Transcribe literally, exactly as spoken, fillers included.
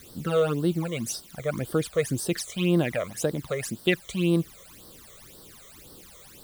the league winnings. I got my first place in sixteen. I got my second place in fifteen.